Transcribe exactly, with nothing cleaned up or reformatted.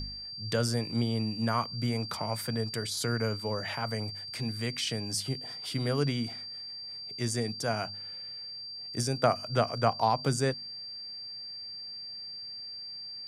doesn't mean not being confident or assertive or having convictions. Hu- humility isn't uh, isn't the, the the opposite.